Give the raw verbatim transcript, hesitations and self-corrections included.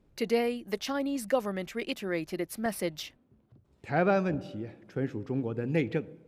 Today, the Chinese government reiterated its message. 台湾问题纯属中国的内政。